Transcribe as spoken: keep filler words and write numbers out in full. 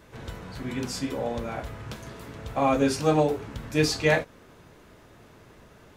So we can see all of that. Uh, this little diskette